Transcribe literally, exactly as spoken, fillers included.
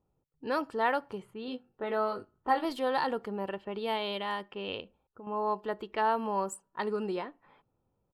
No, claro que sí, pero tal vez yo a lo que me refería era que, como platicábamos algún día,